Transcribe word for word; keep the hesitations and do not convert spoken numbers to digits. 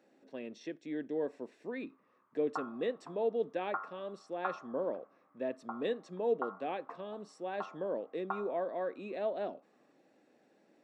Plan shipped to your door for free. Go to mintmobile.com slash Merle. That's mintmobile.com slash Merle, M U R R E L L.